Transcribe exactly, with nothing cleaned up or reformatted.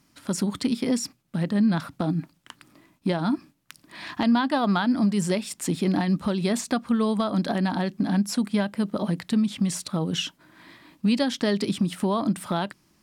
versuchte ich es bei den Nachbarn. Ja, ein magerer Mann um die sechzig in einem Polyesterpullover und einer alten Anzugjacke beäugte mich misstrauisch. Wieder stellte ich mich vor und fragte,